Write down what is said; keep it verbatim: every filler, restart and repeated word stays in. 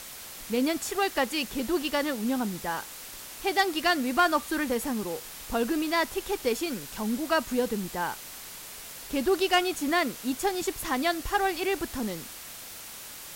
내년 칠월까지 계도 기간을 운영합니다. 해당 기간 위반 업소를 대상으로 벌금이나 티켓 대신 경고가 부여됩니다. 계도 기간이 지난 이천이십사 년 팔월 일일부터는